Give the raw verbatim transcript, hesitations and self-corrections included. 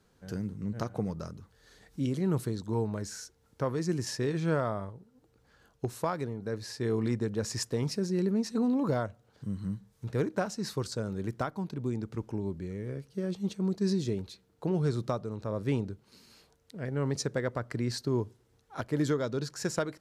Não está é. acomodado. E ele não fez gol, mas talvez ele seja... O Fagner deve ser o líder de assistências e ele vem em segundo lugar. Uhum. Então ele está se esforçando, ele está contribuindo para o clube. É que a gente é muito exigente. Como o resultado não estava vindo, aí normalmente você pega para Cristo aqueles jogadores que você sabe que